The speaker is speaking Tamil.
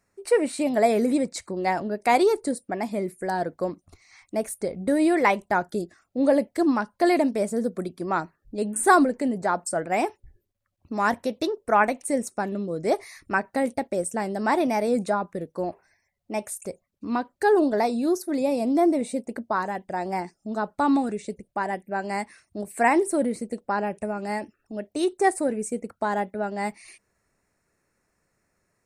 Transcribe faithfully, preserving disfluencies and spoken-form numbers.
பிடிச்ச விஷயங்களை எழுதி வச்சுக்கோங்க. உங்கள் கரியர் சூஸ் பண்ண ஹெல்ப்ஃபுல்லாக இருக்கும். Next, two you like talking? உங்களுக்கு மக்களிடம் பேசுறது பிடிக்குமா? எக்ஸாம்பிளுக்கு இந்த ஜாப் சொல்கிறேன். மார்க்கெட்டிங், ப்ராடக்ட் சேல்ஸ் பண்ணும்போது மக்கள்கிட்ட பேசலாம். இந்த மாதிரி நிறைய ஜாப் இருக்கும். நெக்ஸ்ட்டு, மக்கள் உங்களை யூஸ்ஃபுல்லியாக எந்தெந்த விஷயத்துக்கு பாராட்டுறாங்க? உங்கள் அப்பா அம்மா ஒரு விஷயத்துக்கு பாராட்டுவாங்க, உங்கள் ஃப்ரெண்ட்ஸ் ஒரு விஷயத்துக்கு பாராட்டுவாங்க, உங்கள் டீச்சர்ஸ் ஒரு விஷயத்துக்கு பாராட்டுவாங்க.